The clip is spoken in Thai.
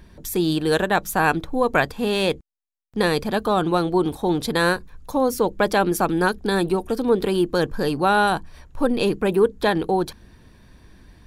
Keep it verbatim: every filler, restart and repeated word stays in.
สี่เหลือระดับสามทั่วประเทศนายธนกรวังบุญคงชนะโฆษกประจำสำนักนายกรัฐมนตรีเปิดเผยว่าพลเอกประยุทธ์จันทร์โอชา